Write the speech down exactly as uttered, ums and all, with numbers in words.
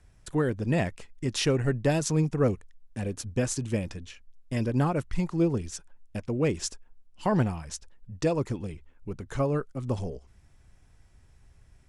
Square at the neck, it showed her dazzling throat at its best advantage, and a knot of pink lilies at the waist harmonized delicately with the color of the whole.